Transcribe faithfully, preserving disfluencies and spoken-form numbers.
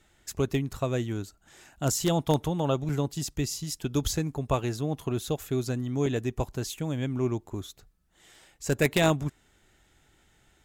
exploiter une travailleuse. Ainsi entend-on dans la bouche d'antispécistes d'obscènes comparaisons entre le sort fait aux animaux et la déportation et même l'Holocauste. S'attaquer à un boucher